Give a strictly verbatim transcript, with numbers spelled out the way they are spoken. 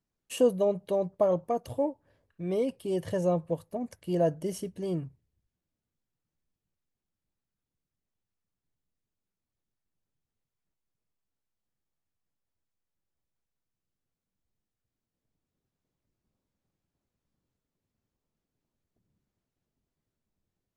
Chose dont on ne parle pas trop, mais qui est très importante, qui est la discipline.